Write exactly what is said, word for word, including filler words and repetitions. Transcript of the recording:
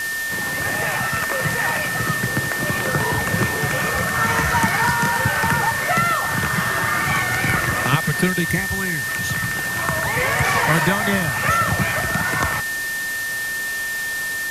Opportunity Cavaliers. Ordonez.